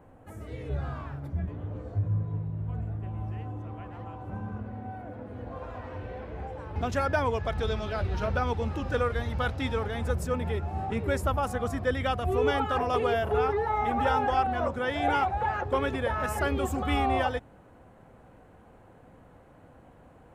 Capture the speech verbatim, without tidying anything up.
Non ce l'abbiamo col Partito Democratico, ce l'abbiamo con tutti i partiti e le organizzazioni che in questa fase così delicata fomentano la guerra, inviando armi all'Ucraina, come dire, essendo supini alle